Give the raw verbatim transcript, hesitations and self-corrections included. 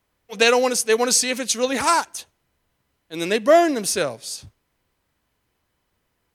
they don't want to, they want to see if it's really hot. And then they burn themselves.